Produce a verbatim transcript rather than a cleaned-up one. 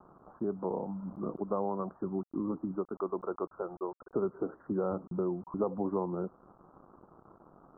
bo udało nam się wrócić do tego dobrego trendu, który przez chwilę był zaburzony.